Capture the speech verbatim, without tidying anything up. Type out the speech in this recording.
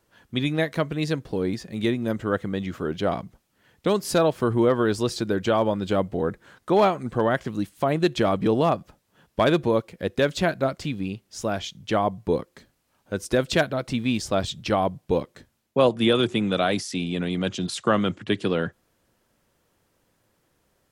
meeting that company's employees and getting them to recommend you for a job. Don't settle for whoever has listed their job on the job board. Go out and proactively find the job you'll love. Buy the book at devchat.tv slash job book. That's devchat.tv slash job book. Well, the other thing that I see, you know, you mentioned Scrum in particular.